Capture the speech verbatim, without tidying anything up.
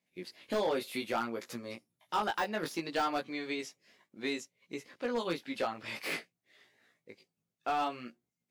He's, he'll always be John Wick to me. I'll, I've never seen the John Wick movies, movies, but it'll always be John Wick. Like, um,